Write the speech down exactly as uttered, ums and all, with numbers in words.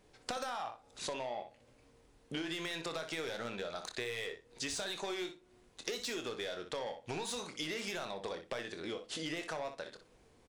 ただそのルーディメントだけをやるんではなくて、実際にこういうエチュードでやるとものすごくイレギュラーな音がいっぱい出てくる。要は入れ替わったりとか、